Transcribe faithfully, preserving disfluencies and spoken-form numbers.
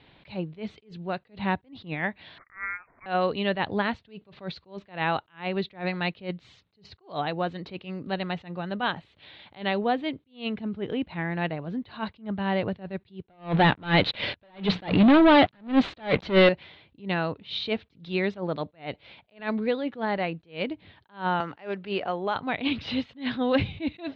okay, this is what could happen here. So, you know, that last week before schools got out, I was driving my kids to school. I wasn't taking, letting my son go on the bus. And I wasn't being completely paranoid. I wasn't talking about it with other people that much. But I just thought, you know what, I'm going to start to, you know, shift gears a little bit. And I'm really glad I did. Um, I would be a lot more anxious now if